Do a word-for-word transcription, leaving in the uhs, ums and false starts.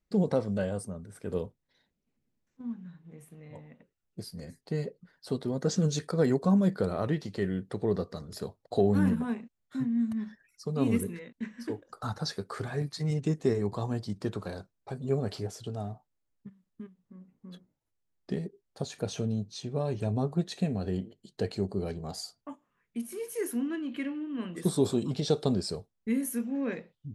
とも多分ないはずなんですけど、そうなんですあね。ですね。で、そうで、私の実家が横浜駅から歩いて行けるところだったんですよ。幸運にも。はいはい。うんうんうん。そうなので、いいですね。そう、あ、確か暗いうちに出て横浜駅行ってとかやったような気がするな。うんうんうんうん。で、確か初日は山口県まで行った記憶があります。あ、一日でそんなに行けるもんなんですか？そうそうそう、行けちゃったんですよ。えー、すごい。